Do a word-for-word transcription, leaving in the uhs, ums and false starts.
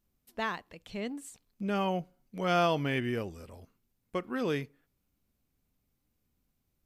What's that, the kids? No, well, maybe a little. But really,